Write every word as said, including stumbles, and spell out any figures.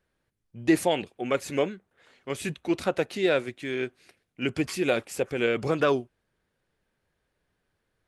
défendre au maximum, et ensuite contre-attaquer avec euh, le petit là qui s'appelle euh, Brandao.